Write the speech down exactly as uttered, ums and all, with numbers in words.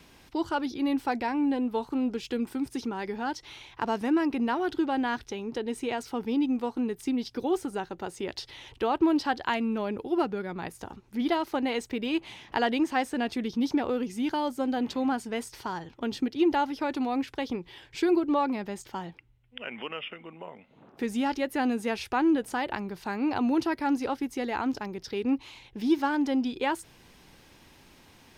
Spruch habe ich in den vergangenen Wochen bestimmt fünfzig Mal gehört, aber wenn man genauer drüber nachdenkt, dann ist hier erst vor wenigen Wochen eine ziemlich große Sache passiert. Dortmund hat einen neuen Oberbürgermeister, wieder von der S P D, allerdings heißt er natürlich nicht mehr Ulrich Sirau, sondern Thomas Westphal. Und mit ihm darf ich heute Morgen sprechen. Schönen guten Morgen, Herr Westphal. Einen wunderschönen guten Morgen. Für Sie hat jetzt ja eine sehr spannende Zeit angefangen. Am Montag haben Sie offiziell Ihr Amt angetreten. Wie waren denn die ersten